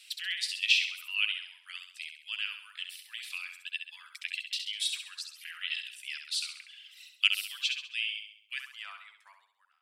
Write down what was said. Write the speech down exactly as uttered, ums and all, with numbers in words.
experienced an issue with audio around the one hour and forty-five minute mark that continues towards the very end of the episode. Unfortunately, with the audio problem, we're not